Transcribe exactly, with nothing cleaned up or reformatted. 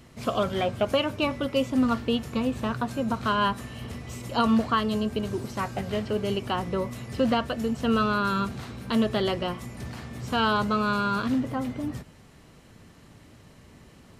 So, online to. Pero careful kayo sa mga fake, guys, ha? Kasi baka um, mukha nyo yung pinag-uusapan dyan. So, delikado. So, dapat dun sa mga, ano talaga, sa mga, ano ba tawag dun?